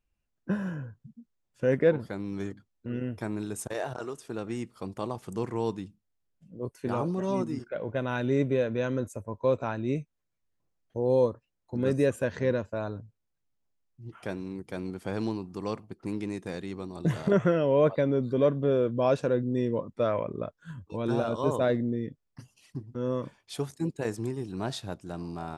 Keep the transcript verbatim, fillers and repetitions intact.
فاكر؟ وكان بي... امم. كان اللي سايقها لطفي لبيب، كان طالع في دور راضي. لطفي يا عم لبيب، راضي. وك- وكان عليه بي- بيعمل صفقات عليه. حوار بس كوميديا ساخرة فعلا. كان كان بيفهموا ان الدولار باتنين جنيه تقريبا، ولا وهو كان الدولار ب عشرة جنيه وقتها، ولا وقتها ولا اه. تسعة جنيه. اه. شفت انت يا زميلي المشهد لما